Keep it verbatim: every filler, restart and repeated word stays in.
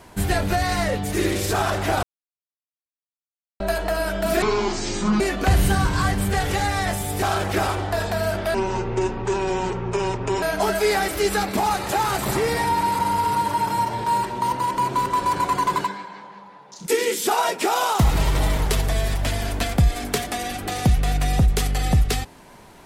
Der Welt, die Schalker. Viel besser als der Rest. Schalker. Und wie heißt dieser Podcast hier? Die Schalker.